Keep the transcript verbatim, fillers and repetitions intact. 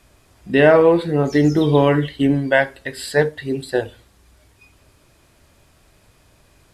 There was nothing to hold him back except himself.